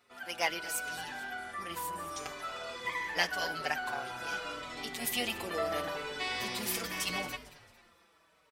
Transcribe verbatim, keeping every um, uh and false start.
Regali respiro, un rifugio. La tua ombra accoglie, i tuoi fiori colorano, i tuoi frutti nutrono.